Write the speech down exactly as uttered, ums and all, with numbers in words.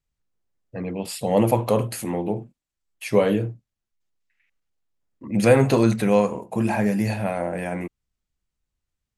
يعني بص، هو انا فكرت في الموضوع شويه. زي ما انت قلت، اللي هو كل حاجه ليها يعني